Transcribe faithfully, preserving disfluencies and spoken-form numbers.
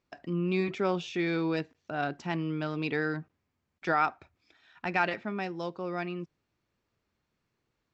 neutral shoe with a ten millimeter drop. I got it from my local running